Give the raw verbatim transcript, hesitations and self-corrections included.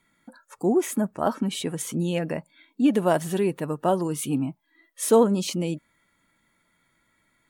вкусно пахнущего снега, едва взрытого полозьями, солнечной